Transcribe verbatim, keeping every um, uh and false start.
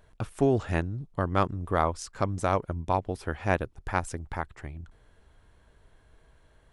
A fool hen, or mountain grouse, comes out and bobbles her head at the passing pack train.